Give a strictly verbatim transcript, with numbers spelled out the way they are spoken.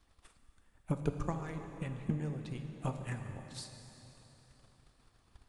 of the pride and humility of animals.